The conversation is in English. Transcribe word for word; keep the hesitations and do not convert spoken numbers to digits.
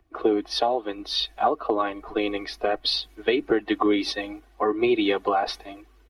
include solvents, alkaline cleaning steps, vapor degreasing, or media blasting.